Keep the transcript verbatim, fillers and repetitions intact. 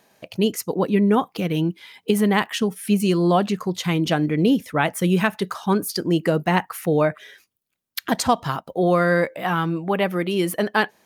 techniques, but what you're not getting is an actual physiological change underneath, right? So you have to constantly go back for a top up or um, whatever it is. And uh,